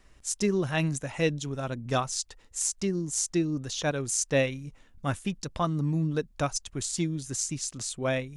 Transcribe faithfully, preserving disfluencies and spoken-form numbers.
Still hangs the hedge without a gust, still, still the shadows stay. My feet upon the moonlit dust pursues the ceaseless way.